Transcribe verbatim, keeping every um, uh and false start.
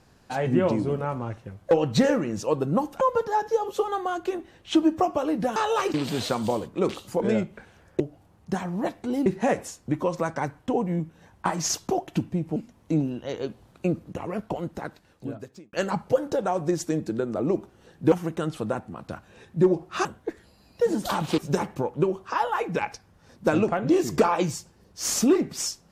idea of zonal marking or Algerians or the North. No, but the idea of zonal marking should be properly done. I like it was shambolic. Look, for yeah. me, directly it hurts because, like I told you, I spoke to people in uh, in direct contact with yeah. the team, and I pointed out this thing to them that look, the Africans, for that matter, they will have this is absolutely that pro. They will highlight that that look, these guys sleeps